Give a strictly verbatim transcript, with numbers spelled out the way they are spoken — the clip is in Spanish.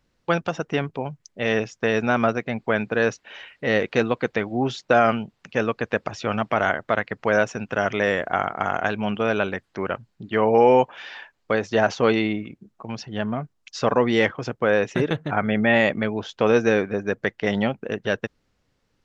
Buen pasatiempo. Este, es nada más de que encuentres eh, qué es lo que te gusta, qué es lo que te apasiona para, para que puedas entrarle a- a- al mundo de la lectura. Yo, pues ya soy, ¿cómo se llama? Zorro viejo, se puede decir. A mí me, me gustó desde, desde pequeño. eh, Ya